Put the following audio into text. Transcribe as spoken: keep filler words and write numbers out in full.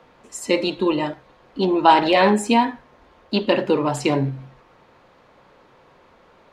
Se titula "Invariancia y perturbación".